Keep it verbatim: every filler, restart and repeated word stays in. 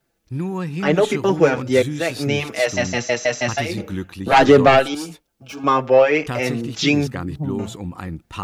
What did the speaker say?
I know people who have the exact name as Rajabali, Jumaboy, and Jing.